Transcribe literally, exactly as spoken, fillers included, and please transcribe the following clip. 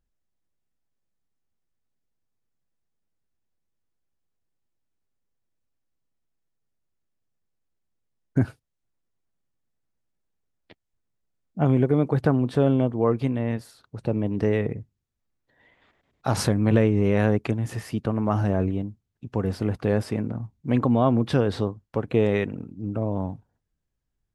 A mí lo que me cuesta mucho del networking es justamente hacerme la idea de que necesito nomás de alguien y por eso lo estoy haciendo. Me incomoda mucho eso porque no.